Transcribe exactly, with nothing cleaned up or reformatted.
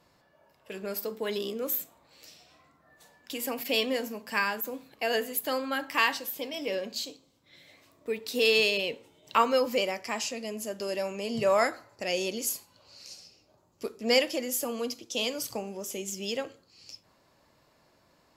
para os meus topolinos, que são fêmeas no caso. Elas estão numa caixa semelhante, porque, ao meu ver, a caixa organizadora é o melhor para eles. Primeiro que eles são muito pequenos, como vocês viram.